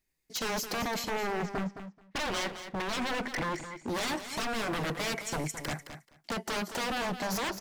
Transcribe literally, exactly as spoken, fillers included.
История феминизма. Привет, меня зовут Крис. Я фемиэл гэ бэ тэ активистка. Это второй эпизод